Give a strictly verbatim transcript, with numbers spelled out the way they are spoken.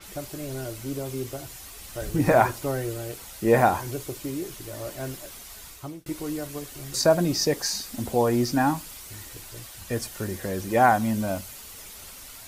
company and a V W bus. Right, we yeah. The story, right? Yeah. And just a few years ago. And how many people you have working? seventy-six employees now. It's pretty crazy. Yeah, I mean, the